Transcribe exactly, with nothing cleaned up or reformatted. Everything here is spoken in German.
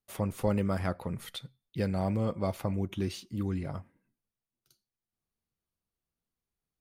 von vornehmer Herkunft. Ihr Name war vermutlich Julia.